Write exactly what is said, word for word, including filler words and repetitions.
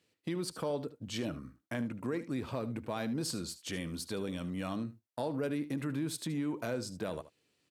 He was called Jim, and greatly hugged by Missus James Dillingham Young, already introduced to you as Della.